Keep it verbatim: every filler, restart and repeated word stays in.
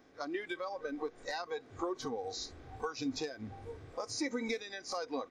a new development with Avid Pro Tools version ten. Let's see if we can get an inside look.